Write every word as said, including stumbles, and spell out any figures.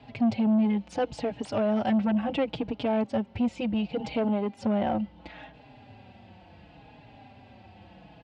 contaminated subsurface oil and one hundred cubic yards of P C B contaminated soil.